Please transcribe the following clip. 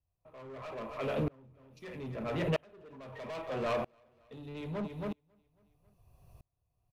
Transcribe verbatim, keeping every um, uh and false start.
أو يعرف على أنه يعني يعني عدد المركبات اللي ممكن